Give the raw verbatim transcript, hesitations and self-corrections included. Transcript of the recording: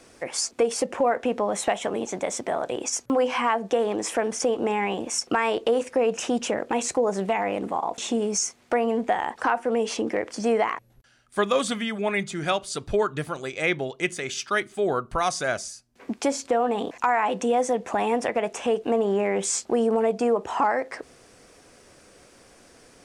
They support people with special needs and disabilities. We have games from Saint Mary's. My eighth grade teacher, my school is very involved. She's bringing the confirmation group to do that. For those of you wanting to help support Differently Able, it's a straightforward process. Just donate. Our ideas and plans are going to take many years. We want to do a park.